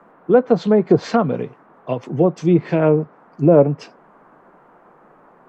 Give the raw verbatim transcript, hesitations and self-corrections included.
let us make a summary of what we have learned